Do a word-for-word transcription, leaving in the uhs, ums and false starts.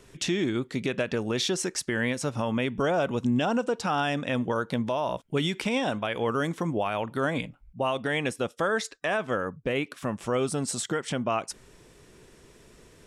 too could get that delicious experience of homemade bread with none of the time and work involved. Well, you can by ordering from Wild Grain. Wild Grain is the first ever bake from frozen subscription box.